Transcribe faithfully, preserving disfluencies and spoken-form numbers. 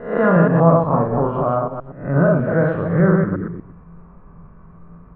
Down in Lost My Horse Isle, and let me dress for hair for you.